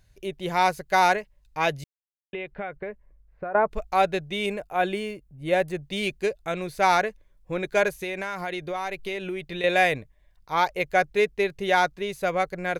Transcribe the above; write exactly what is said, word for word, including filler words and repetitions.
इतिहासकार आ जीवन लेखक शरफ अद-दीन अली यज़दीक अनुसार हुनकर सेना हरिद्वारकेँ लूटि लेलनि आ एकत्रित तीर्थयात्री सभक नर्तकी